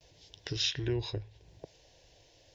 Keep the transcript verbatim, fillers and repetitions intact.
ты шлюха